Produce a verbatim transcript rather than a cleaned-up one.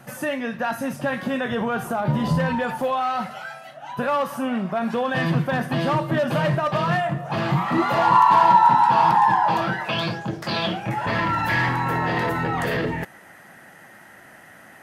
Single, das ist kein Kindergeburtstag, die stellen wir vor draußen beim Donauinselfest. Ich hoffe, ihr seid dabei.